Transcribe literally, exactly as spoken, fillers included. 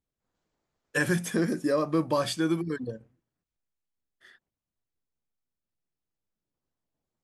Evet, evet ya, böyle başladı böyle.